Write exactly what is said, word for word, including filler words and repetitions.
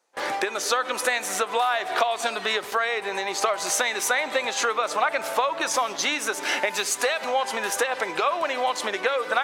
Then the circumstances of life cause him to be afraid, and then he starts to sing. The same thing is true of us. When I can focus on Jesus and just step when he wants me to step and go when he wants me to go, then I